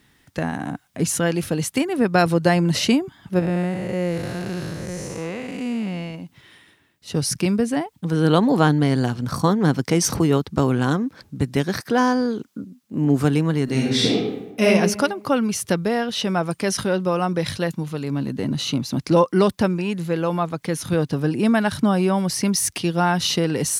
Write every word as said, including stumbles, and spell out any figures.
את הישראלי-פלסטיני, ובעבודה עם נשים, ו... שעוסקים בזה. וזה לא מובן מאליו, נכון? מאבקי זכויות בעולם, בדרך כלל מובלים על ידי נשים. אז קודם כל מסתבר שמאבקי זכויות בעולם בהחלט מובלים על ידי נשים. זאת אומרת, לא, לא תמיד ולא מאבקי זכויות, אבל אם אנחנו היום עושים סקירה של